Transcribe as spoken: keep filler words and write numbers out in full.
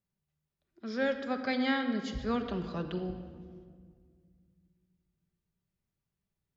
Жертва коня на четвертом ходу.